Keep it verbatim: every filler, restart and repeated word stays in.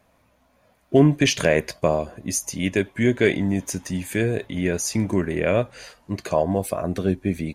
Unbestreitbar ist jede Bürgerinitiative eher singulär und kaum auf andere Bewegungen